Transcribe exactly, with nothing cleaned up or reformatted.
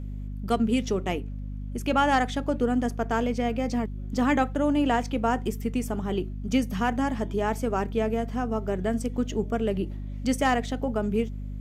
गंभीर चोट आई। इसके बाद आरक्षक को तुरंत अस्पताल ले जाया गया, जहां जहां डॉक्टरों ने इलाज के बाद स्थिति संभाली। जिस धारदार हथियार से वार किया गया था वह गर्दन से कुछ ऊपर लगी, जिससे आरक्षक को गंभीर